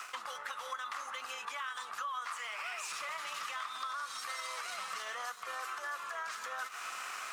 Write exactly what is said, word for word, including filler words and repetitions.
행복하고 난 불행해야 하는 건데 재미가 많네.